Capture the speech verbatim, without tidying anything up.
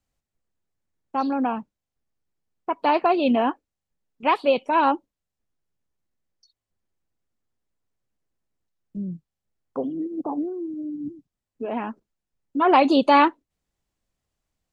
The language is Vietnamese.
Xong luôn rồi. Sắp tới có gì nữa? Rap Việt có không? Ừ. cũng cũng vậy hả? Nó là cái gì ta?